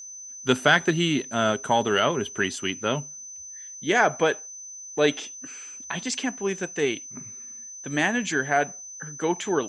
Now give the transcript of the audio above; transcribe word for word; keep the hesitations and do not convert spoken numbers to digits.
The fact that he uh, called her out is pretty sweet, though. Yeah, but like, I just can't believe that they, the manager had her go to her